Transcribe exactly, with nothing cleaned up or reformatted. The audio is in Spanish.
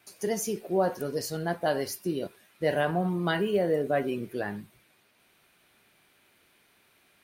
tres y cuatro de Sonata de Estío de Ramón María del Valle-Inclán.